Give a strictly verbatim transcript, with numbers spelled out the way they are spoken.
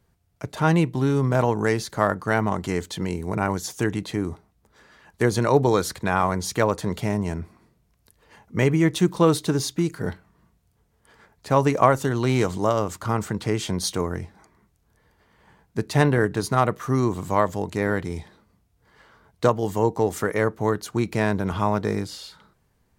A tiny blue metal race car Grandma gave to me when I was thirty-two. There's an obelisk now in Skeleton Canyon. Maybe you're too close to the speaker. Tell the Arthur Lee of love confrontation story. The tender does not approve of our vulgarity. Double vocal for airports, weekend, and holidays.